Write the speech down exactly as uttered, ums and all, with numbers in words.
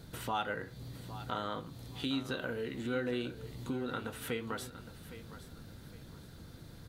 father. Um, he's a really good and famous